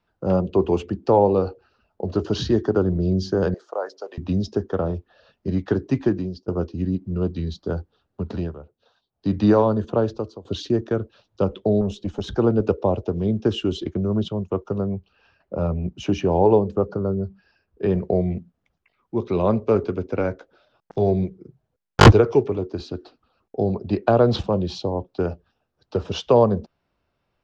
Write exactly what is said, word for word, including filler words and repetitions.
um, tot hospitale, om te verseker dat die mense in die Vrystaat die dienste kry, hierdie kritieke dienste wat hierdie nooddienste moet lewer. Die D A in die Vrystaat sal verseker dat ons die verskillende departemente soos ekonomiese ontwikkeling, um, sosiale ontwikkeling en om ook landbou te betrek, om druk op hulle te sit, om die erns van die saak te, te verstaan en